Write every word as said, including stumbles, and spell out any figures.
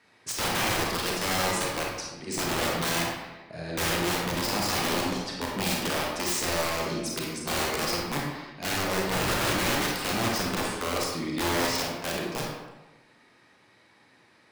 ça di istruzione eh, non sono solo tipo come gratis inspiringsdager og sånt eh, og det kommer til å være studio og sånt der ute.